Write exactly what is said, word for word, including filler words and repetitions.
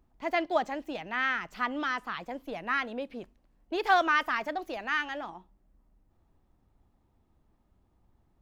ถ้าฉันกลัวฉันเสียหน้าฉันมาสายฉันเสียหน้านี้ไม่ผิดนี่เธอมาสายฉันต้องเสียหน้างั้นเหรอ